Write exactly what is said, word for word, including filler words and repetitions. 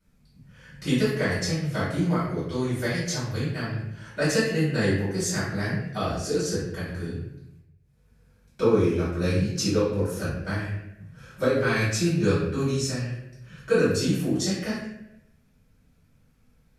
Thì tất cả tranh và ký họa của tôi vẽ trong mấy năm đã chất lên đầy một cái sạp láng ở giữa rừng căn cứ. Tôi lọc lấy chỉ độ một phần ba. Vậy mà trên đường tôi đi ra, các đồng chí phụ trách cắt